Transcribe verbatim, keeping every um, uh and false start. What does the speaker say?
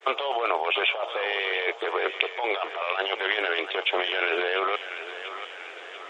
Bueno, pues eso hace que, que pongan para el año que viene veintiocho millones de euros